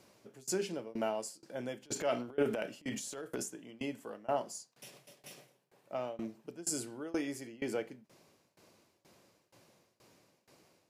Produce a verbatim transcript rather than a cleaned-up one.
the precision of a mouse, and they've just gotten rid of that huge surface that you need for a mouse. Um, but this is really easy to use. I could